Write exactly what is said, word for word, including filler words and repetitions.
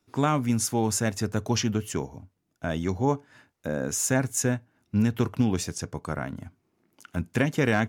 клав він свого серця також і до цього, а його серце не торкнулося це покарання. Третя реакція